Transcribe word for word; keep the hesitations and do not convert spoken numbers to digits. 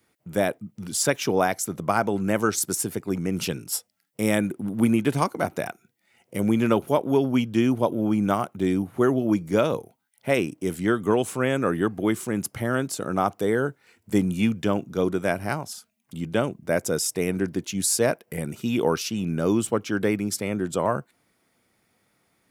that sexual acts that the Bible never specifically mentions. And we need to talk about that. And we need to know, what will we do? What will we not do? Where will we go? Hey, if your girlfriend or your boyfriend's parents are not there, then you don't go to that house. You don't. That's a standard that you set, and he or she knows what your dating standards are.